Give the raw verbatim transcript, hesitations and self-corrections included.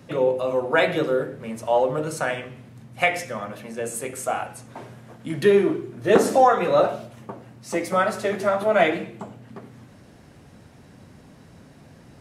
Angle of a regular means all of them are the same hexagon, which means it has six sides. You do this formula, six minus two times one hundred eighty.